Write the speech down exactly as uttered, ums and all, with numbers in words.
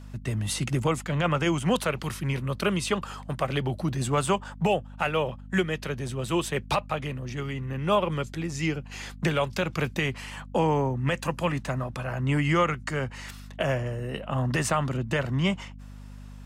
Des musiques de Wolfgang Amadeus Mozart. Pour finir notre émission, on parlait beaucoup des oiseaux. Bon, alors, le maître des oiseaux, c'est Papageno. J'ai eu un énorme plaisir de l'interpréter au Metropolitan Opera à New York euh, en décembre dernier.